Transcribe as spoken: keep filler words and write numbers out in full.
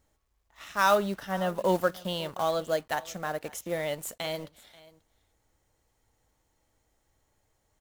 how you kind of overcame all of like that traumatic experience, and